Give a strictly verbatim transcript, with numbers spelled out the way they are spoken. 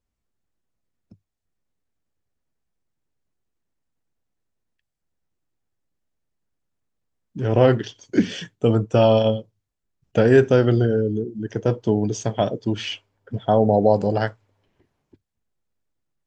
يا راجل. طب انت انت ايه طيب اللي, اللي كتبته ولسه ما حققتوش؟ نحاول مع بعض ولا حاجة؟